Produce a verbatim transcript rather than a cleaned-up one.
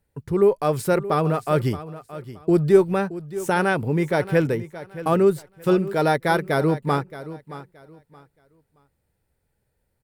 ठुलो अवसर पाउनअघि उद्योगमा साना भूमिका खेल्दै अनुज फिल्म कलाकारका रूपमा